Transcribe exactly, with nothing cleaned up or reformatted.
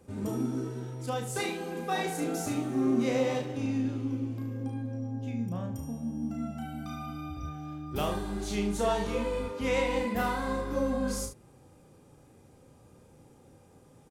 夢在星輝閃閃夜飄於晚空，流傳在月夜那高